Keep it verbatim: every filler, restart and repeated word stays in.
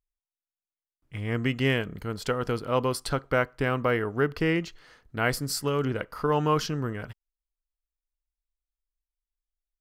And begin. Go ahead and start with those elbows tucked back down by your rib cage. Nice and slow, do that curl motion, bring that